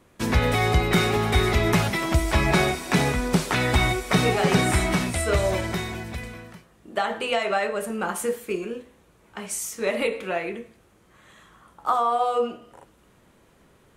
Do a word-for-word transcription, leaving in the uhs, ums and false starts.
Okay guys, so that D I Y was a massive fail. I swear I tried. Um,